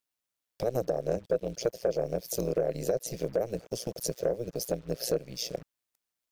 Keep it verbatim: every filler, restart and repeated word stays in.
Dane dane będą przetwarzane w celu realizacji wybranych usług cyfrowych dostępnych w serwisie.